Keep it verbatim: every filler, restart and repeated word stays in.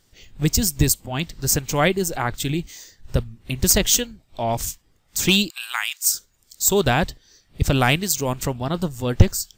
which is this point. The centroid is actually the intersection of three lines, so that if a line is drawn from one of the vertex